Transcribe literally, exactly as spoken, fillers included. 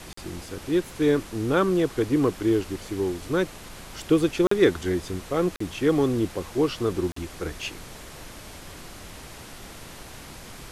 В силу соответствия нам необходимо прежде всего узнать, что за человек Джейсон Фанк и чем он не похож на других врачей.